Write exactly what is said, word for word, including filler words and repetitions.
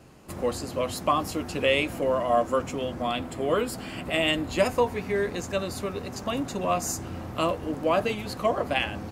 Of course, is our sponsor today for our virtual wine tours, and Jeff over here is going to sort of explain to us uh, why they use Coravin.